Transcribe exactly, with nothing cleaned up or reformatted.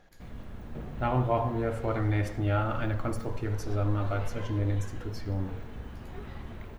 Darum brauchen wir vor dem nächsten Jahr eine konstruktive Zusammenarbeit zwischen den Institutionen.